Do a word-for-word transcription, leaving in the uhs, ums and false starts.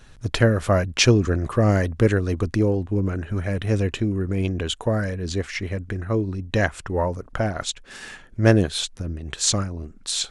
The terrified children cried bitterly, but the old woman, who had hitherto remained as quiet as if she had been wholly deaf to all that passed, menaced them into silence.